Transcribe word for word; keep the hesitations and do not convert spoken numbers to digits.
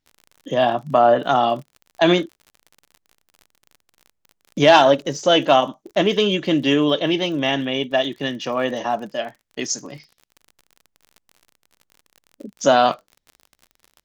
Yeah, but um, I mean, yeah, like it's like um, anything you can do, like anything man-made that you can enjoy, they have it there, basically. It's uh,